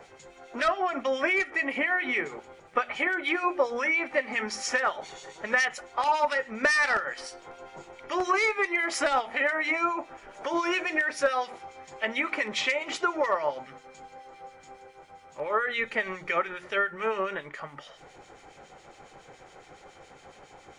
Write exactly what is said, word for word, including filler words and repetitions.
No one believed in you, but here you believed in himself, and that's all that matters. Believe in yourself, hear you? Believe in yourself, and you can change the world. Or you can go to the third moon and compl-